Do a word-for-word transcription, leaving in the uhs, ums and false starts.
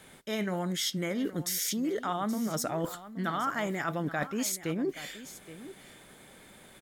enorm schnell und viel Ahnung, also auch nah eine Avantgardistin.